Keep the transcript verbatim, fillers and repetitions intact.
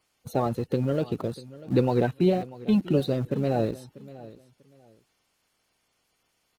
avances tecnológicos, demografía, incluso enfermedades.